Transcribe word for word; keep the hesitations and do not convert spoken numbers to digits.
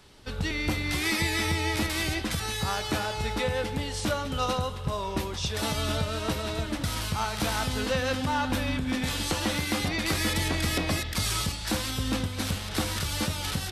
I got to give me some love potion. I got to let my baby